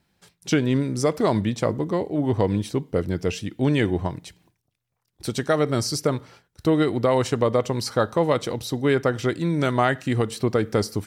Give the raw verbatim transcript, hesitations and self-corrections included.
czy nim zatrąbić albo go uruchomić lub pewnie też i unieruchomić. Co ciekawe, ten system, który udało się badaczom zhakować, obsługuje także inne marki, choć tutaj testów